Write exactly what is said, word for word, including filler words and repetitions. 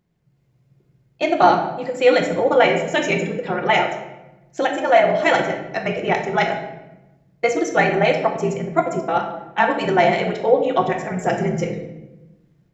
In the bar, you can see a list of all the layers associated with the current layout. Selecting a layer will highlight it and make it the active layer. This will display the layer's properties in the Properties bar and will be the layer in which all new objects are inserted into.